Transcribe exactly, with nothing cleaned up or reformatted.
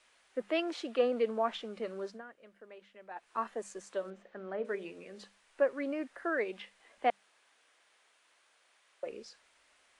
The thing she gained in Washington was not information about office systems and labor unions, but renewed courage that ways.